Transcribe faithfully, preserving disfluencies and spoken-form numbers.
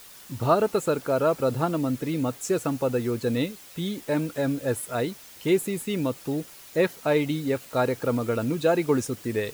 ಭಾರತ ಸರ್ಕಾರ ಪ್ರಧಾನಮಂತ್ರಿ ಮತ್ಸ್ಯ ಸಂಪದ ಯೋಜನೆ ಪಿಎಂಎಂಎಸ್ಐ, ಕೆಸಿಸಿ ಮತ್ತು ಎಫ್ಐಡಿಎಫ್ ಕಾರ್ಯಕ್ರಮಗಳನ್ನು ಜಾರಿಗೊಳಿಸುತ್ತಿದೆ.